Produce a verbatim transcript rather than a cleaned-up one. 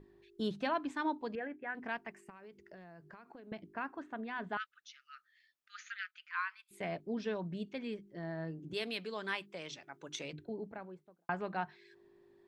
I htjela bi samo podijeliti jedan kratak savjet kako, je, kako sam ja započela postavljati granice užoj obitelji gdje mi je bilo najteže na početku, upravo iz tog razloga